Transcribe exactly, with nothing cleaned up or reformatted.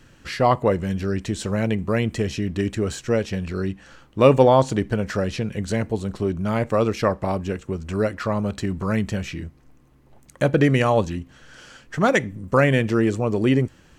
shockwave injury to surrounding brain tissue due to a stretch injury, low velocity penetration, examples include knife or other sharp objects with direct trauma to brain tissue. Epidemiology. Traumatic brain injury is one of the leading